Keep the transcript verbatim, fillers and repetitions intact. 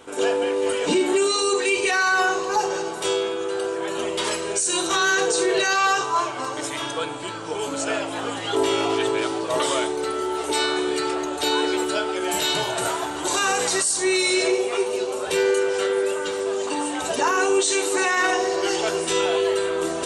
Inoubliable, seras-tu là? C'est une bonne ville pour vous, ça. J'espère. Moi, je suis là où je vais.